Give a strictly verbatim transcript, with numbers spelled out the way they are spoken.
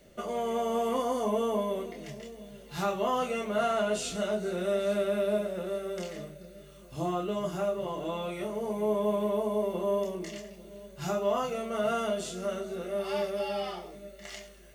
هوای مشهد حال و هوای اون هوای مشهد